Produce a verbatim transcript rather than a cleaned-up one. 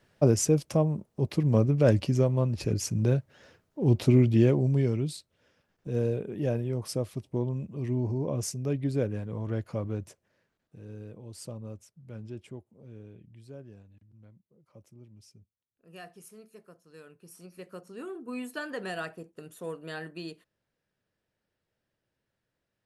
Maalesef tam oturmadı. Belki zaman içerisinde oturur diye umuyoruz. Ee, yani yoksa futbolun ruhu aslında güzel, yani o rekabet, e, o sanat bence çok e, güzel yani. Bilmem, katılır mısın? Ya kesinlikle katılıyorum, kesinlikle katılıyorum. Bu yüzden de merak ettim, sordum yani bir